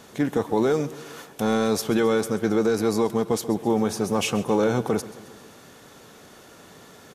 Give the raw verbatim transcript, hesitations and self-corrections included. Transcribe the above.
Кілька хвилин, сподіваюся, не підведе зв'язок, ми поспілкуємося з нашим колегою.